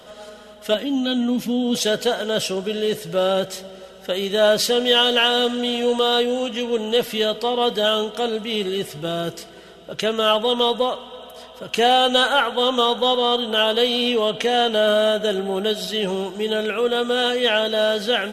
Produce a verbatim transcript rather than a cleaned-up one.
فإن النفوس تأنس بالإثبات، فإذا سمع العامي ما يوجب النفي طرد عن قلبه الإثبات، فكما أعظم ضرر فكان أعظم ضرر عليه، وكان هذا المنزه من العلماء على زعم